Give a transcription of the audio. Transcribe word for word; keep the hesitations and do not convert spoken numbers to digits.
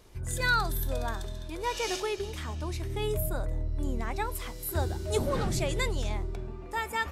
笑死了！人家这的贵宾卡都是黑色的，你拿张彩色的，你糊弄谁呢你？大家